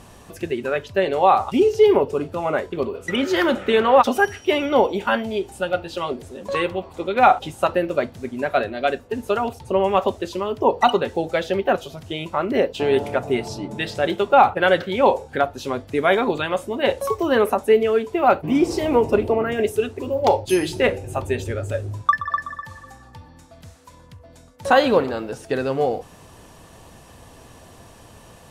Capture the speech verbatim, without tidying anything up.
つけていただきたいのは ビージーエム を取り込まないってことです。ビージーエム っていうのは著作権の違反に繋がってしまうんですね。ジェイポップ とかが喫茶店とか行った時に中で流れてて、それをそのまま取ってしまうと、後で公開してみたら著作権違反で収益化停止でしたりとか、ペナルティを食らってしまうっていう場合がございますので、外での撮影においては ビージーエム を取り込まないようにするってことも注意して撮影してください。最後になんですけれども、